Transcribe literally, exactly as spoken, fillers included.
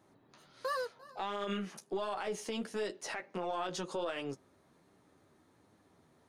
Um, well, I think that technological anxiety